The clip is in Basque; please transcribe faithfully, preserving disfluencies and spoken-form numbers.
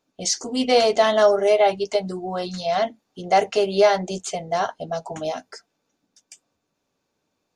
Eskubideetan aurrera egiten dugu heinean, indarkeria handitzen da emakumeak.